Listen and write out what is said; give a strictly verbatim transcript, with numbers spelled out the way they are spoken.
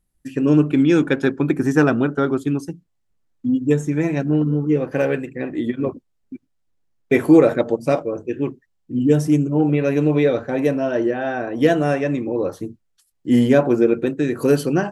Dije, no, no, qué miedo, cacha, ponte que se hice a la muerte o algo así, no sé. Y yo así, venga, no, no voy a bajar a ver ni cagando. Y yo no, te juro, ajá, por zapas, te juro. Y yo así, no, mira, yo no voy a bajar ya nada, ya, ya nada, ya ni modo, así. Y ya, pues de repente dejó de sonar.